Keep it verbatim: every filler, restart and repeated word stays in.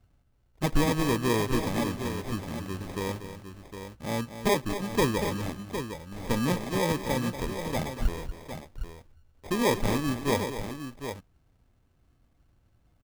他提到这个就会想到一件事情，就是说，呃，到底一个人什么时候才能可以下车？其实我常遇过。